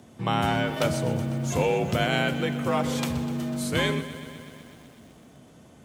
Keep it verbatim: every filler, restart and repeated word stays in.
My vessel so badly crushed, sin